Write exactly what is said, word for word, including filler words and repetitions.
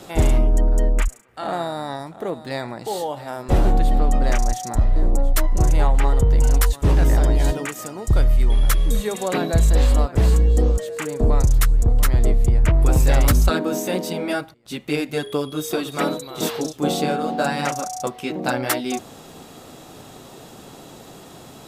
Hein? Ah, problemas. Porra, mano. Muitos problemas, mano. No real, mano, tem muitos problemas. Essa merda você nunca viu, mano. Um dia eu vou largar essas drogas, por enquanto, que me alivia. Você não sabe o sentimento de perder todos os seus manos. Desculpa, o cheiro da erva é o que tá me aliviando.